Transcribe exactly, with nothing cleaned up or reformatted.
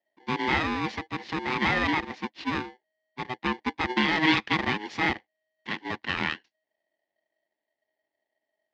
La se aproximará de la recepción. Por lo tanto, también habría que revisar qué es lo que hay.